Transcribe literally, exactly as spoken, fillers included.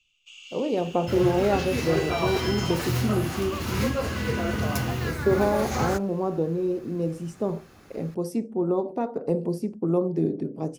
Oui, en partenariat avec des réseaux ou des petits métiers qui seront à un moment donné inexistants. Impossible pour l'homme, pas impossible pour l'homme de, de pratiquer.